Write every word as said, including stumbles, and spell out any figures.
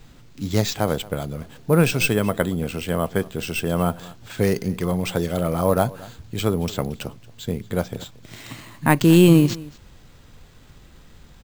Y ya estaba esperándome. Bueno, eso se llama cariño, eso se llama afecto, eso se llama fe en que vamos a llegar a la hora, y eso demuestra mucho. Sí, gracias. Aquí